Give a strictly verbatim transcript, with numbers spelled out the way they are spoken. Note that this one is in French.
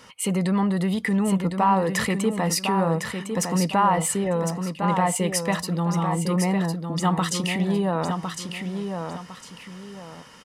C'est des demandes de devis que nous, on ne peut pas traiter parce qu'on n'est pas assez, euh, on n'est pas assez experte dans un domaine bien particulier.